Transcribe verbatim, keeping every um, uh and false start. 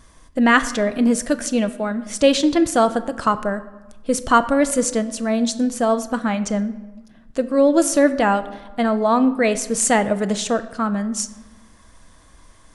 The master, in his cook's uniform, stationed himself at the copper. His pauper assistants ranged themselves behind him. The gruel was served out, and a long grace was said over the short commons.